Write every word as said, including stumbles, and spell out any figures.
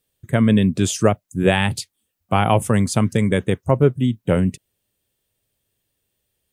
come in and disrupt that by offering something that they probably don't